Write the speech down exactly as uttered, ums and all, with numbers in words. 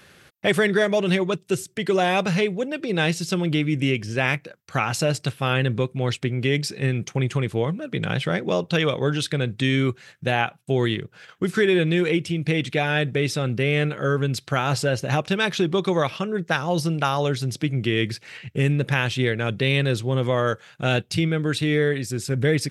Hey friend, Graham Baldwin here with the Speaker Lab. Hey, wouldn't it be nice if someone gave you the exact process to find and book more speaking gigs in twenty twenty-four? That'd be nice, right? Well, I'll tell you what, we're just going to do that for you. We've created a new eighteen page guide based on Dan Irvin's process that helped him actually book over one hundred thousand dollars in speaking gigs in the past year. Now, Dan is one of our uh, team members here. He's a very successful